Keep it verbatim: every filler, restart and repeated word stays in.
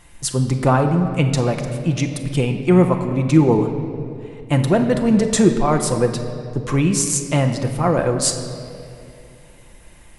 is when the guiding intellect of Egypt became irrevocably dual, and when between the two parts of it, the priests and the pharaohs,